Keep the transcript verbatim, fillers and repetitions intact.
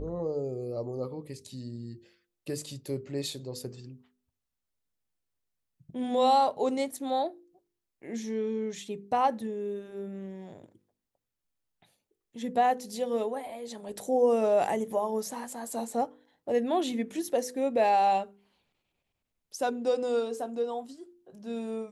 Euh, à Monaco, qu'est-ce qui, qu'est-ce qui te plaît chez- dans cette ville? Moi, honnêtement, je j'ai pas de... Je vais pas te dire, euh, ouais, j'aimerais trop euh, aller voir ça, ça, ça, ça. Honnêtement, j'y vais plus parce que bah, ça me donne, euh, ça me donne envie de